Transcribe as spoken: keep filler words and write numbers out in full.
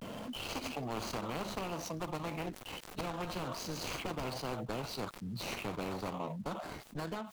umursamıyor. Sonrasında bana gelip ya hocam siz şu kadar saat ders yaptınız şu kadar zamanda, neden